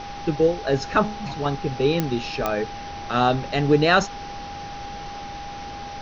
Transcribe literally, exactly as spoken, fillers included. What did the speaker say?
comfortable, as comfortable as one can be in this show. Um, and we're now